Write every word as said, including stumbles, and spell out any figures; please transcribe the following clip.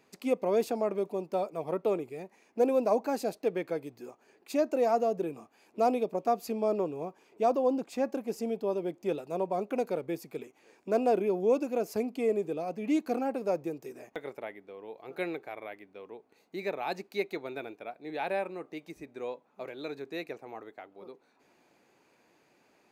ರಾಜಕೀಯ ಪ್ರವೇಶ ಮಾಡಬೇಕು ಅಂತ ನಾವು ಹೊರಟವನಿಗೆ ನನಗೊಂದು ಅವಕಾಶ ಅಷ್ಟೇ ಬೇಕಾಗಿದ್ದು. ಕ್ಷೇತ್ರ ಯಾವುದಾದ್ರೇನು, ನಾನೀಗ ಪ್ರತಾಪ್ ಸಿಂಹ ಅನ್ನೋನು ಯಾವುದೋ ಒಂದು ಕ್ಷೇತ್ರಕ್ಕೆ ಸೀಮಿತವಾದ ವ್ಯಕ್ತಿಯಲ್ಲ. ನಾನೊಬ್ಬ ಅಂಕಣಕಾರ. ಬೇಸಿಕಲಿ ನನ್ನ ಓದುಗರ ಸಂಖ್ಯೆ ಏನಿದೆಯಲ್ಲ ಅದು ಇಡೀ ಕರ್ನಾಟಕದಾದ್ಯಂತ ಇದೆ. ಪತ್ರಕರ್ತರಾಗಿದ್ದವರು, ಅಂಕಣಕಾರರಾಗಿದ್ದವರು ಈಗ ರಾಜಕೀಯಕ್ಕೆ ಬಂದ ನಂತರ ನೀವು ಯಾರ್ಯಾರನ್ನು ಟೀಕಿಸಿದ್ರೋ ಅವರೆಲ್ಲರ ಜೊತೆಯೇ ಕೆಲಸ ಮಾಡಬೇಕಾಗ್ಬೋದು.